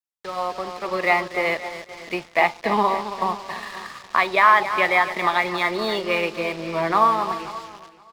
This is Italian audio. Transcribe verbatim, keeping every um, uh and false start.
controcorrente rispetto agli altri, alle altre magari mie amiche che dicono no, ma che